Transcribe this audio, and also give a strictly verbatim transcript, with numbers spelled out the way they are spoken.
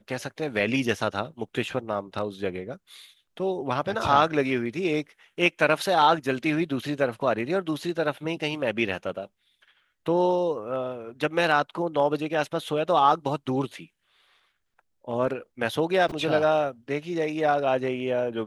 कह सकते हैं वैली जैसा था, मुक्तेश्वर नाम था उस जगह का। तो वहां पे ना अच्छा। आग लगी हुई थी, एक एक तरफ से आग जलती हुई दूसरी तरफ को आ रही थी, और दूसरी तरफ में ही कहीं मैं भी रहता था। तो अ, जब मैं रात को नौ बजे के आसपास सोया तो आग बहुत दूर थी, और मैं सो गया, मुझे अच्छा। लगा देख ही जाएगी आग, आ जाएगी या जो